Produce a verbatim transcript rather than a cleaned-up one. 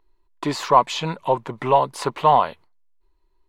Disruption of the blood supply.